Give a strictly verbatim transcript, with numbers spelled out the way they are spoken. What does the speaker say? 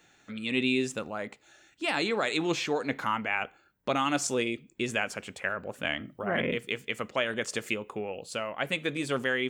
immunities that, like, yeah, you're right. It will shorten a combat. But honestly, is that such a terrible thing, right? right. If, if if a player gets to feel cool. So I think that these are very